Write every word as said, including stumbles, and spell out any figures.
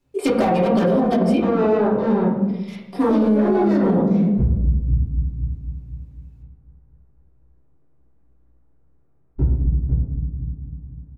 집 가게 했거든, 한단지. 응, 응. 그,